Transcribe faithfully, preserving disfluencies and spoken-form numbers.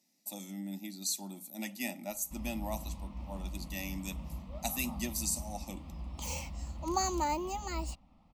of him, and he's just sort of, and again, that's the Ben Roethlisberger part of his game that I think gives us all hope.